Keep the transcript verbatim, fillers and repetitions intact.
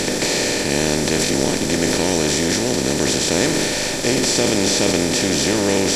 And if you want to give me a call, as usual, the number's the same, eight seven seven, two zero